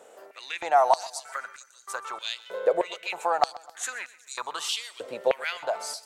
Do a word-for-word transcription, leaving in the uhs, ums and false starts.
But living our lives in front of people in such a way that we're looking for an opportunity to be able to share with people around us.